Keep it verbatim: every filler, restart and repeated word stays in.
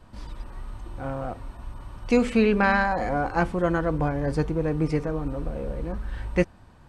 त्यो फिल्डमा आफू रनर अप भएर जति बेला विजेता बन्नुभयो हैन